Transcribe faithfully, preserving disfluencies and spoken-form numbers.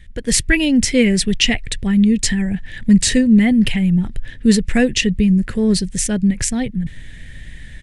But the springing tears were checked by new terror when two men came up, whose approach had been the cause of the sudden excitement.